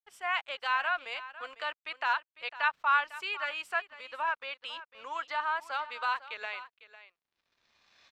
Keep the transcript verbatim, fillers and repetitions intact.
सए एगारह में हुनकर पिता एकटा फारसी रईसक विधवा बेटी नूरजहां सँ विवाह केलनि।